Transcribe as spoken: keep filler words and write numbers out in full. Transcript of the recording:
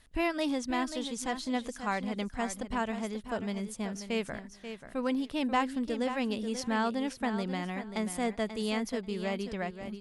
Apparently his master's reception of the card had impressed the powder-headed footman in Sam's favor, for when he came back from delivering it he smiled in a friendly manner and said that the answer would be ready directly.